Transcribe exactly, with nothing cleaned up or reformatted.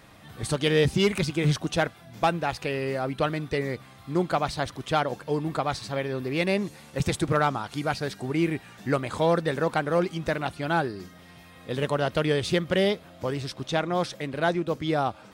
Esto quiere decir que si quieres escuchar bandas que habitualmente nunca vas a escuchar o, o nunca vas a saber de dónde vienen, este es tu programa. Aquí vas a descubrir lo mejor del rock and roll internacional. El recordatorio de siempre, podéis escucharnos en radio utopía